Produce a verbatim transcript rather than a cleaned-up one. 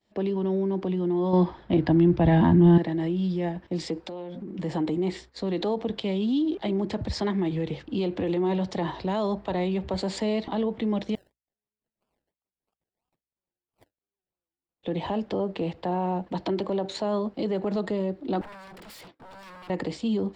Polígono uno, Polígono dos, eh, también para Nueva Granadilla, el sector de Santa Inés, sobre todo porque ahí hay muchas personas mayores y el problema de los traslados para ellos pasa a ser algo primordial. Flores Alto, que está bastante colapsado, eh, de acuerdo que la ha crecido.